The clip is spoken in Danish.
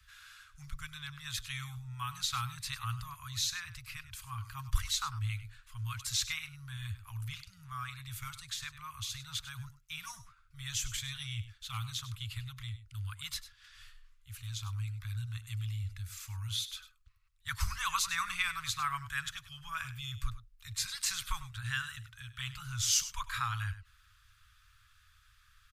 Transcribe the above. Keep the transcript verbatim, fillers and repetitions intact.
Hun begyndte nemlig at skrive mange sange til andre, og især er det kendt fra Grand Prix-sammenhæng. Fra Mols til Skagen med Aud Wilken var en af de første eksempler, og senere skrev hun endnu mere succesrige sange, som gik hen og blev nummer et i flere sammenhænge, blandt andet med Emily de Forest. Jeg kunne også nævne her, når vi snakker om danske grupper, at vi på et tidligt tidspunkt havde et, et band, der hed Super Carla.